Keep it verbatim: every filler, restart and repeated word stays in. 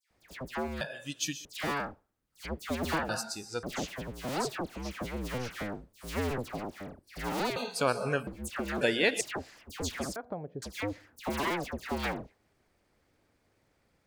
Відчуття цього не вдається. В тому числі.